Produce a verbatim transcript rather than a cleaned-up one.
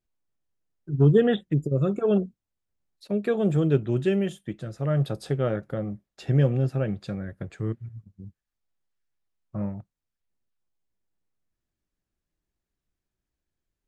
노잼일 수도 있잖아. 성격은 성격은 좋은데 노잼일 수도 있잖아. 사람 자체가 약간 재미없는 사람 있잖아. 약간 조용. 어,